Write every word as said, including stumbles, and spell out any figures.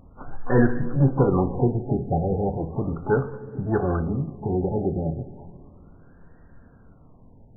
Elle fut initialement créditée par erreur aux producteurs qui diront lui que les droits de base.